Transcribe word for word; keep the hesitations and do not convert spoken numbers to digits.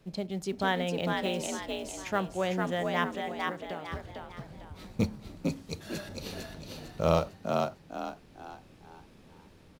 contingency planning in case, in case Trump wins Trump and NAFTA gets ripped off. uh, uh, uh.